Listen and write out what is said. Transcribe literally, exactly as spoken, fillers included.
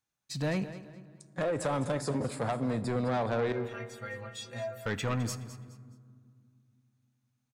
today? Hey Tom, thanks so much for having me. Doing well. How are you? Thanks very much uh, for joining us.